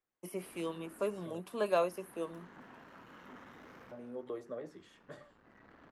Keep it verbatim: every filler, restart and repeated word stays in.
esse filme. Foi Sim. muito legal esse filme. Pra mim, o dois não existe.